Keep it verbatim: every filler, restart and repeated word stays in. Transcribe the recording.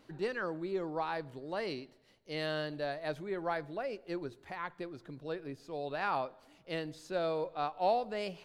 For dinner, we arrived late, and uh, as we arrived late, it was packed, it was completely sold out, and so uh, all they